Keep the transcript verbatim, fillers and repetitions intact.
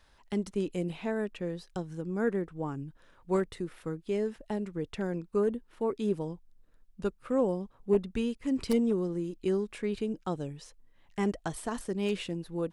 and the inheritors of the murdered one were to forgive and return good for evil, the cruel would be continually ill-treating others, and assassinations would